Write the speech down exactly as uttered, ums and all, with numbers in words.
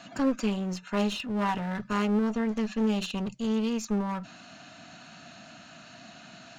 contains fresh water. By modern definition, it is more